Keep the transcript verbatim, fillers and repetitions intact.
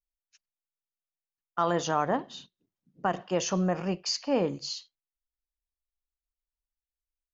Aleshores, per què som més rics que ells?